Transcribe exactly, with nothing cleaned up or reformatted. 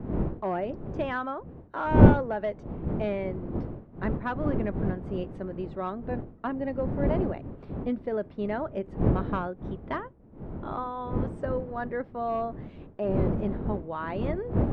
Oi, te amo. Oh, love it. And I'm probably going to pronunciate some of these wrong, but I'm going to go for it anyway. In Filipino, it's mahal kita. Oh, so wonderful. And in Hawaiian,